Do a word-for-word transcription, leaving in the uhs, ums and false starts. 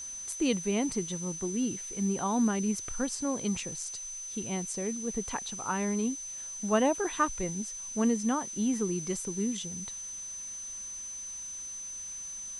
"What's the advantage of a belief in the Almighty's personal interest?" he answered with a touch of irony. "Whatever happens, one is not easily disillusioned."